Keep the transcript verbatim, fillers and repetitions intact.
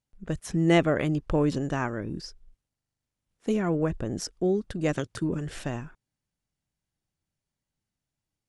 but never any poisoned arrows. They are weapons altogether too unfair.